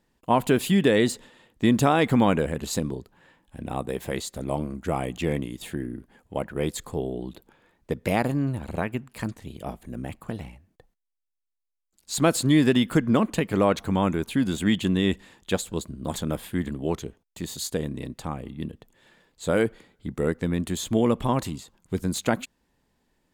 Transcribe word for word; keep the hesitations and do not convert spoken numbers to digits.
After a few days, the entire commando had assembled, and now they faced a long, dry journey through what Reitz called the barren, rugged country of Namaqualand. Smuts knew that he could not take a large commando through this region. There just was not enough food and water to sustain the entire unit. So he broke them into smaller parties with instructions.